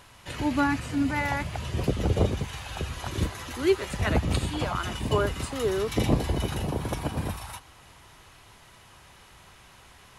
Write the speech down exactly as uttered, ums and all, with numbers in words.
Toolbox in the back. I believe it's got a key on it for it too.